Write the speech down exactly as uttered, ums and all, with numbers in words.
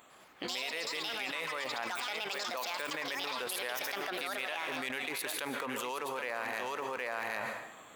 ਮੇਰੇ ਦਿਨ ਗਿਣੇ ਹੋਏ ਹਨ। ਡਾਕਟਰ ਨੇ ਮੈਨੂੰ ਦੱਸਿਆ ਕਿ ਮੇਰਾ ਇਮਿਊਨਿਟੀ ਸਿਸਟਮ ਕਮਜ਼ੋਰ ਹੋ ਰਿਹਾ ਹੈ ਹੋ ਰਿਹਾ ਹੈ